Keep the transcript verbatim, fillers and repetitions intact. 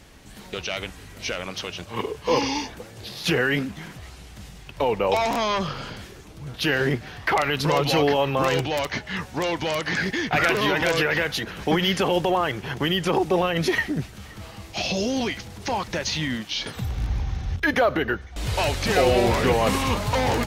Yo, Dragon. Dragon, I'm switching. Jerry. Oh no. Uh, Jerry. Carnage roadblock, module online. Roadblock. Roadblock. I got roadblock. you, I got you, I got you. We need to hold the line. We need to hold the line, Jerry. Holy fuck, that's huge. It got bigger. Oh, dear. Oh, God. Oh,